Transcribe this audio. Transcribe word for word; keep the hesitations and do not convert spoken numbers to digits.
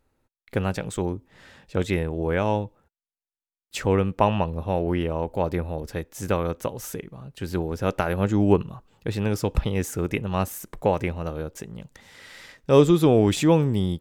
跟他讲说，小姐，我要求人帮忙的话，我也要挂电话，我才知道要找谁吧。就是我是要打电话去问嘛，而且那个时候半夜十二点，他妈死不挂电话，到底要怎样？然后说什么？我希望你